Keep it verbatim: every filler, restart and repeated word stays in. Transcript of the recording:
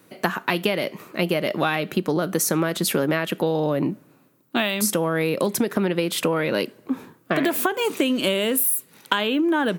The, I get it. I get it. Why people love this so much. It's really magical and right. story, ultimate coming of age story. Like, but right. the funny thing is, I'm not a